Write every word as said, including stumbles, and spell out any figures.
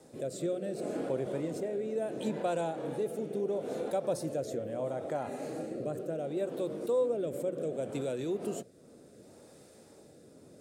Por experiencia de vida y para de futuro capacitaciones. Ahora acá va a estar abierto toda la oferta educativa de U T U S.